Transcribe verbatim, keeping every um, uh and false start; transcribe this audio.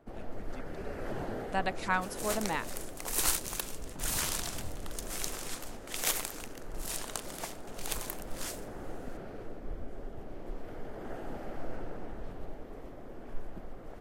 That accounts for the math.